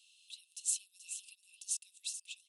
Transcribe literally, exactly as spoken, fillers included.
him to see whether he could not discover such a